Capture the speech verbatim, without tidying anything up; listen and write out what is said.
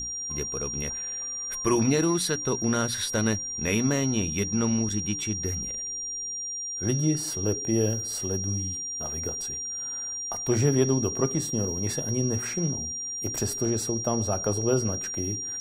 pravděpodobně. V průměru se to u nás stane nejméně jednomu řidiči denně. Lidi slepě sledují navigaci. A to, že vědou do protisměru, oni se ani nevšimnou. I přesto, že jsou tam zákazové značky,